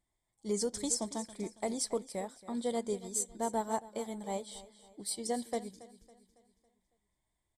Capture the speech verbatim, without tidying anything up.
Les autrices ont inclus Alice Walker, Angela Davis, Barbara Ehrenreich ou Susan Faludi.